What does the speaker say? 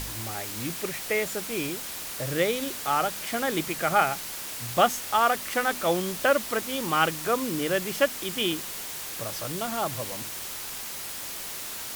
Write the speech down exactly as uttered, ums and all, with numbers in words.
मयीपृष्टे सति rail आरक्षणलिपिकः bus आरक्षणकौण्टर् प्रति मार्गं निरदिशत् इति प्रसन्नः अभवम्।